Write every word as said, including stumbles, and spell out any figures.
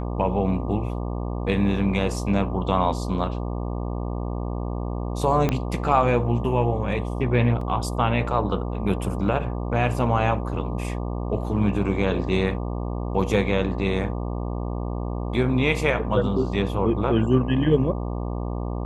Babamı bul. Ben dedim gelsinler buradan alsınlar. Sonra gitti kahveye buldu babamı etti beni hastaneye kaldırdı götürdüler. Meğersem ayağım kırılmış. Okul müdürü geldi. Hoca geldi. Diyorum niye şey yapmadınız diye sordular. Özür diliyor mu?